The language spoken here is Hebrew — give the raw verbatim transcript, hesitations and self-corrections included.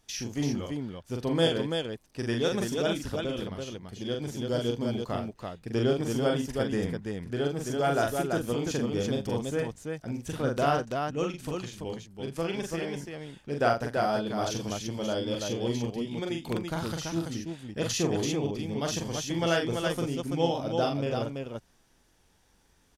קשובים לו. זאת אומרת, כדי להיות מסוגל להתחבר למשהו, כדי להיות מסוגל להיות ממוקד, כדי להיות מסוגל להתקדם, כדי להיות מסוגל להשיג את הדברים שאני באמת רוצה, אני צריך לדעת, לא לדפוק חשבון, לדברים מסוימים, לדעת הקהל, למה שחושבים עליי, איך שרואים אותי, אם אני כל כך חשוב לי, איך שרואים אותי, ומה שחושבים עליי, בסוף אני אגמור אדם מרתק.